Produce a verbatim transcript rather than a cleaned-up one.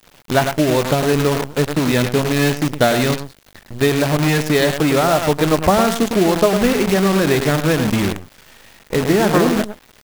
las cuotas de los estudiantes universitarios de las universidades privadas, porque no pagan su cuota y ya no le dejan rendir. Es de haber